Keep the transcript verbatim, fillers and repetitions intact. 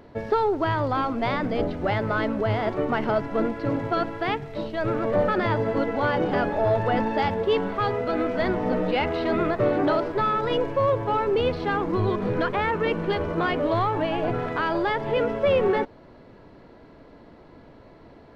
So well I'll manage when I'm wed my husband to perfection. And as good wives have always said, keep husbands in subjection. No snarling fool for me shall rule, nor e'er eclipse my glory. I'll let him see Miss